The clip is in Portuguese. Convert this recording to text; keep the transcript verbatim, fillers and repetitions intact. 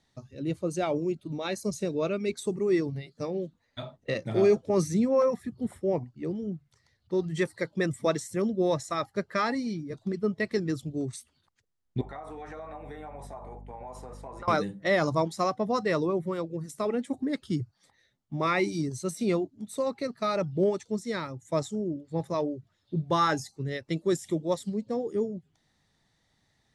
ela ia fazer a unha e tudo mais, então assim, agora meio que sobrou eu, né? Então, Ah, é, ou eu Aham. cozinho ou eu fico com fome. Eu não, todo dia ficar comendo fora esse trem, eu não gosto, sabe? Fica caro e a comida não tem aquele mesmo gosto. No caso, hoje ela não vem almoçar, tu, tu almoça Não, sozinho, ela, né? é, ela vai almoçar lá pra avó dela, ou eu vou em algum restaurante ou vou comer aqui. Mas, assim, eu não sou aquele cara bom de cozinhar. Eu faço, o- vamos falar, o, o básico, né? Tem coisas que eu gosto muito, então eu